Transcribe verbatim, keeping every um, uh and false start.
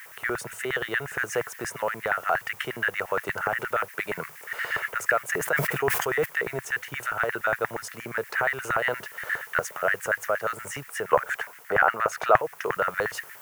religiösen Ferien für sechs bis neun Jahre alte Kinder, die heute in Heidelberg beginnen. Das Ganze ist ein Pilotprojekt der Initiative Heidelberger Muslime Teilseiend, das bereits seit zweitausendsiebzehn läuft. Wer an was glaubt oder welche